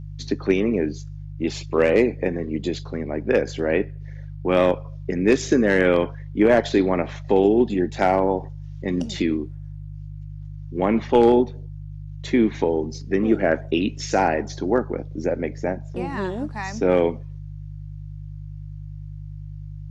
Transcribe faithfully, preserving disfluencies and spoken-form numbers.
to cleaning is you spray and then you just clean like this, right? Well, in this scenario, you actually want to fold your towel into one fold, two folds, then you have eight sides to work with. Does that make sense? Yeah, okay. So